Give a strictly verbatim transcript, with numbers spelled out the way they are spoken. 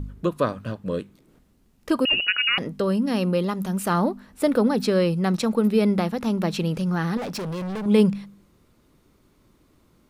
bước vào năm học mới. Thưa quý vị, tối ngày mười lăm tháng sáu, sân khấu ngoài trời nằm trong khuôn viên Đài Phát thanh và Truyền hình Thanh Hóa lại trở nên lung linh,